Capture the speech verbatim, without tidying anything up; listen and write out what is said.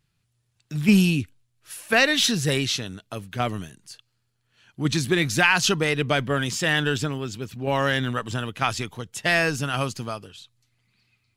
The fetishization of government, which has been exacerbated by Bernie Sanders and Elizabeth Warren and Representative Ocasio-Cortez and a host of others,